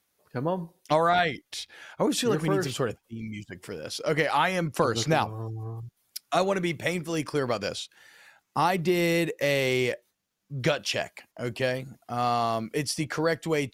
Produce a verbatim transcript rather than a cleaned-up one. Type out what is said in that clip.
Come on. All right. I always feel You're like we first. need some sort of theme music for this. Okay, I am first. Now, I want to be painfully clear about this. I did a gut check, okay? Um, it's the correct way